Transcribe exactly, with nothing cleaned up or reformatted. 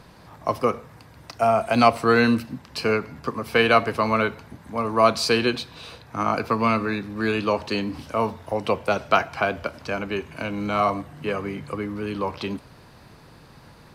I've got uh, enough room to put my feet up if I want to want to ride seated. Uh, if I want to be really locked in, I'll, I'll drop that back pad back down a bit, and um, yeah, I'll be I'll be really locked in.